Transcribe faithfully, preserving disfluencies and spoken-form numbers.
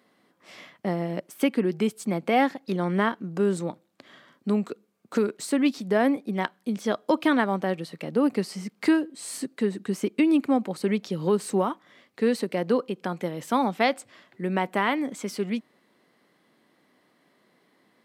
euh, c'est que le destinataire, il en a besoin. Donc, que celui qui donne, il ne il tire aucun avantage de ce cadeau et que c'est, que, que, que c'est uniquement pour celui qui reçoit que ce cadeau est intéressant. En fait, le matan, c'est celui